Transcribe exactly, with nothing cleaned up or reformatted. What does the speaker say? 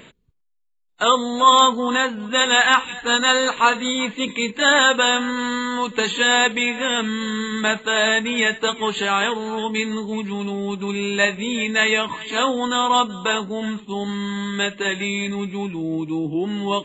الله نزل أحسن الحديث كتابا متشابها مثانية تقشعر منه جلود الذين يخشون ربهم ثم تلين جلودهم